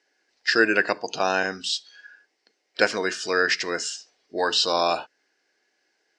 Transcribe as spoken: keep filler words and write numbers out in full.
Traded a couple times. Definitely flourished with Warsaw.